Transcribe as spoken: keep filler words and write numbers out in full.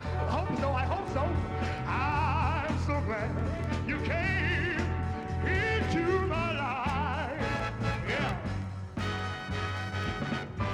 I hope so, I hope so. I'm so glad you came into my life.